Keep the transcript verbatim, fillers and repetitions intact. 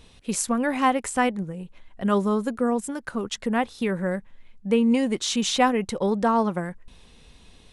He swung her hat excitedly, and although the girls in the coach could not hear her, they knew that she shouted to old Dolliver,